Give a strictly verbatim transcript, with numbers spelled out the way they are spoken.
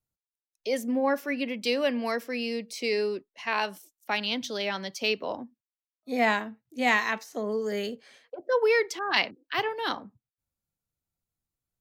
is more for you to do and more for you to have financially on the table. Yeah. Yeah, absolutely. It's a weird time. I don't know.